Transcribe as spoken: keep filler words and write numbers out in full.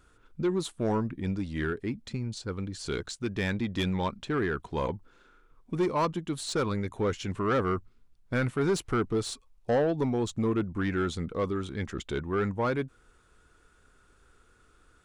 There was formed in the year eighteen seventy-six the Dandy Dinmont Terrier Club, with the object of settling the question forever, and for this purpose all the most noted breeders and others interested were invited